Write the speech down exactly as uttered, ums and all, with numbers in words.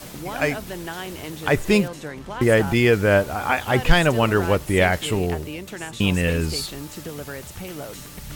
One I, of the nine engines I think failed during blast the idea that I, I kind of wonder what the actual the scene is to deliver its payload.